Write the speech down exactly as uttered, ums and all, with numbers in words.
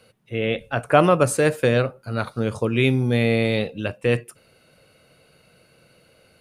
עד כמה בספר אנחנו יכולים לתת